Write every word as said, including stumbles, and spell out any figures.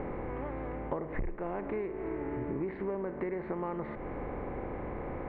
और फिर कहा कि विश्व में तेरे समान